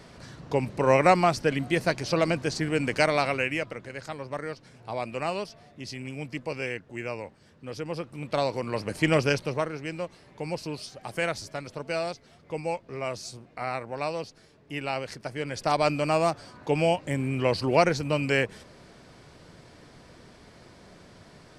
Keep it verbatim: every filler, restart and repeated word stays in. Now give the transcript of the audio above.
con programas de limpieza que solamente sirven de cara a la galería, pero que dejan los barrios abandonados y sin ningún tipo de cuidado. Nos hemos encontrado con los vecinos de estos barrios viendo cómo sus aceras están estropeadas, cómo los arbolados y la vegetación está abandonada, cómo en los lugares en donde